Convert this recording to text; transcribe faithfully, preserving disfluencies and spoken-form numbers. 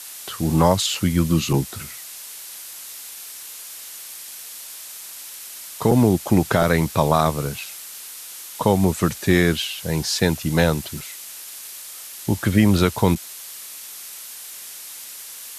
o nosso e o dos outros. Como colocar em palavras, como verter em sentimentos o que vimos acontecer